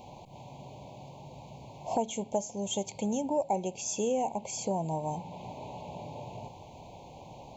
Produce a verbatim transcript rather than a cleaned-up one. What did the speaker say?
хочу послушать книгу алексея аксенова